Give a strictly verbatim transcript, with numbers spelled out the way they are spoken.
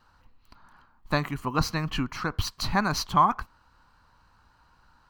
Thank you for listening to Tripp's Tennis Talk.